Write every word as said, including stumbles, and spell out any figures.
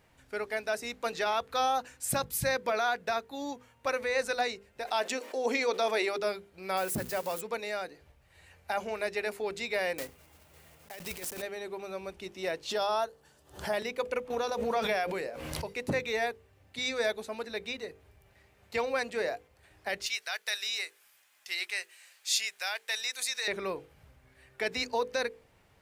फिर वो कहता सी पंजाब का सबसे बड़ा डाकू परवेज लाई, तो अज उही ओदा भाई ओदा नाल सज्जा बाजू बनिया। अज ए हुण जेहड़े फौजी गए ने ऐदी किसी ने भी नहीं कोई मजम्मत की है। चार हैलीकॉप्टर पूरा का पूरा गायब होया, वो कित्थे गया की होया कोई समझ लगी जे क्यों इंज होया? ए शहीदा टली है, ठीक है, शहीदा टली तुसीं देख लो, कदी उधर